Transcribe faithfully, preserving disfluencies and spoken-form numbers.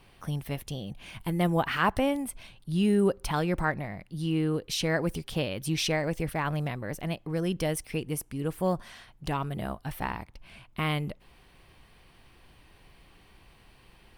clean fifteen. And then what happens? You tell your partner, you share it with your kids, you share it with your family members, and it really does create this beautiful domino effect. And